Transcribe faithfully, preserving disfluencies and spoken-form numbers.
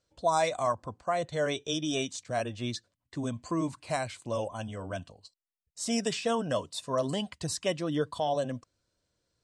Apply our proprietary eighty-eight strategies to improve cash flow on your rentals. See the show notes for a link to schedule your call and improve.